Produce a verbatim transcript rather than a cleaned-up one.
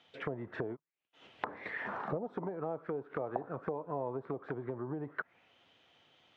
twenty-two. I must admit, when I first got it, I thought, oh, this looks like it's going to be really